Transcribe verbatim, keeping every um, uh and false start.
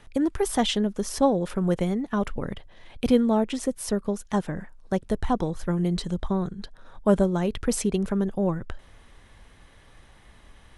In the procession of the soul from within outward, it enlarges its circles ever, like the pebble thrown into the pond, or the light proceeding from an orb.